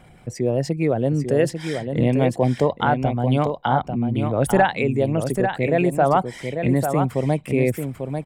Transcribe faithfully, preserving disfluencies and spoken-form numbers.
ciudades equivalentes, ciudades equivalentes en cuanto a en tamaño cuanto a tamaño. A este era el diagnóstico, este era que, el realizaba diagnóstico que realizaba en este informe que, en este informe